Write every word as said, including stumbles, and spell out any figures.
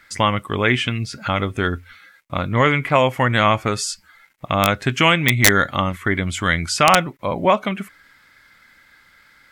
Islamic Relations out of their uh, Northern California office uh, to join me here on Freedom's Ring. Saad, uh, welcome to